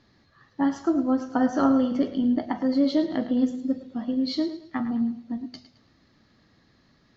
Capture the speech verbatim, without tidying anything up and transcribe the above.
Roscoe was also a leader in the Association Against the Prohibition Amendment.